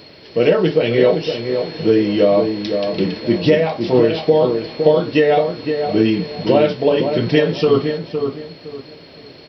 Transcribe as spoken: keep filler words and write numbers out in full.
But everything else, the uh, the, the gap for a spark, spark gap, the glass blade condenser,